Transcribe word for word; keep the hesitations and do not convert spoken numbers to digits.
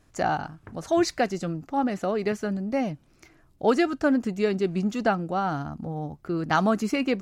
자, 뭐 서울시까지 좀 포함해서 이랬었는데 어제부터는 드디어 이제 민주당과 뭐 그 나머지 세 개